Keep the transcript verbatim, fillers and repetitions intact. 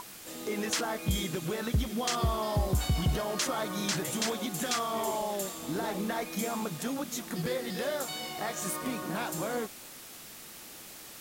In this life, you either will or you won't. We don't try, you either do or you don't. Like Nike, I'ma do what you can bet it up. Actions speak, not words.